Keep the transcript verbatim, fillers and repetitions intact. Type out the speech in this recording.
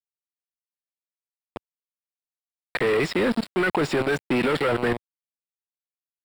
Ok, sí, es una cuestión de estilos realmente.